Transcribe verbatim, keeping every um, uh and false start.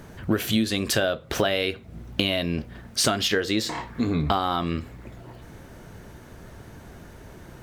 refusing to play in Suns jerseys. Mm-hmm. Um,